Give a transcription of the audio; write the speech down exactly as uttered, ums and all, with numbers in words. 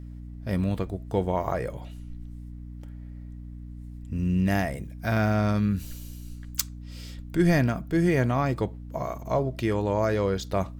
Ei muuta kuin kovaa ajoa. Näin. Ähm, pyhien, pyhien aiko, aukioloajoista